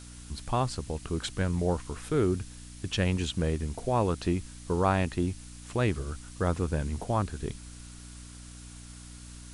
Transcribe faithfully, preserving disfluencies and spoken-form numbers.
it's possible to expend more for food, the change is made in quality, variety, flavor, rather than in quantity.